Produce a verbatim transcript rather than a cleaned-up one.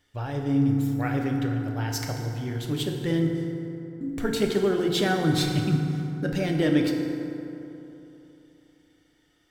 surviving and thriving during the last couple of years, which have been particularly challenging. The pandemic